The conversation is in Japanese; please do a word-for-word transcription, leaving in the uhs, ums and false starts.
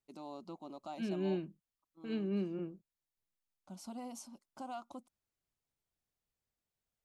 けど、どこの会社も。うんうん。うんうんうん。からそれ、それからこっ